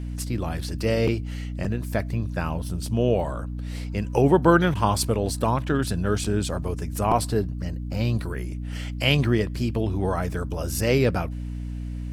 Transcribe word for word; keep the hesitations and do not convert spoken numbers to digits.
sixty lives a day and infecting thousands more. In overburdened hospitals, doctors and nurses are both exhausted and angry. Angry at people who are either blasé about